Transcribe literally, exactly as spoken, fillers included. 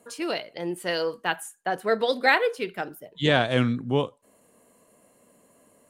to it. And so that's, that's where bold gratitude comes in. Yeah. And we'll,